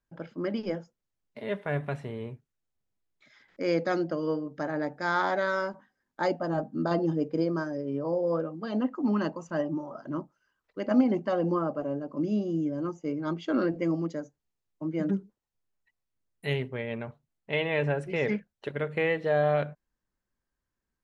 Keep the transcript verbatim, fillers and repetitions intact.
perfumerías. Epa, epa, sí. Eh, tanto para la cara, hay para baños de crema de oro. Bueno, es como una cosa de moda, ¿no? Porque también está de moda para la comida, no sé. No, yo no le tengo muchas confianza. Y bueno, Ey, ¿sabes Y sí, qué? Yo creo que ya